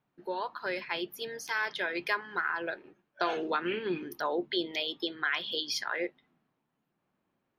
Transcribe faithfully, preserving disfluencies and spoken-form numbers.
如果佢喺尖沙咀金馬倫道搵唔到便利店買汽水